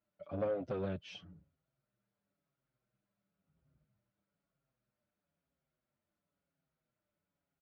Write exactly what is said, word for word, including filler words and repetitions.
Along the ledge.